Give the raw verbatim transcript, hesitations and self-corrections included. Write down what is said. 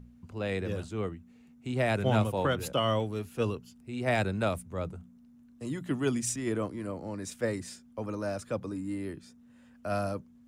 played at yeah. Missouri. He had Former enough over prep there. Star over at Phillips. He had enough, brother. And you could really see it on, you know, on his face over the last couple of years. Uh,